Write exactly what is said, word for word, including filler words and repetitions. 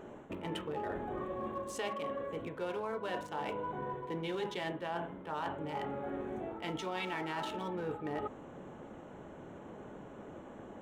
and Twitter. Second, that you go to our website, the new agenda dot net, and join our national movement